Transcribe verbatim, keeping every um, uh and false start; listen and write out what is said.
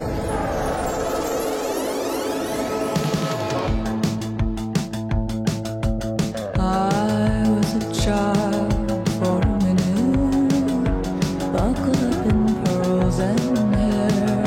child for a minute, buckled up in pearls and hair.